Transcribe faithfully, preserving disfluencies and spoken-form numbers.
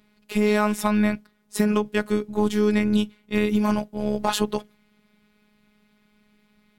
慶安さんねん、せんろっぴゃくごじゅうねんに、えー、今の場所と